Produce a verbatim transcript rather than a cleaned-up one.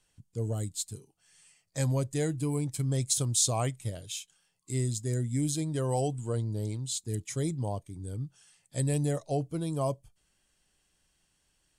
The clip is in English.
the rights to. And what they're doing to make some side cash is they're using their old ring names, they're trademarking them, and then they're opening up